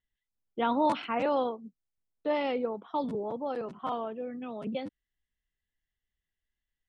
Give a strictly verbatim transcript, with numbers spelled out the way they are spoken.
然后还有对有泡萝卜，有泡就是那种腌